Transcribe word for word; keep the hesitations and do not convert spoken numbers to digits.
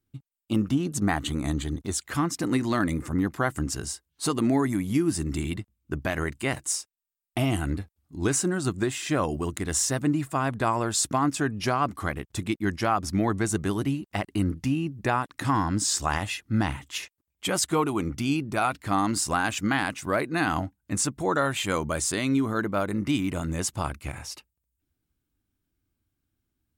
Indeed's matching engine is constantly learning from your preferences, so the more you use Indeed, the better it gets. And listeners of this show will get a seventy-five dollars sponsored job credit to get your jobs more visibility at Indeed.com slash match. Just go to Indeed.com slash match right now and support our show by saying you heard about Indeed on this podcast.